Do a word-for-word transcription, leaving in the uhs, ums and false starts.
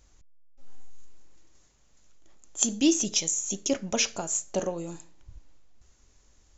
тебе сейчас секирбашка строю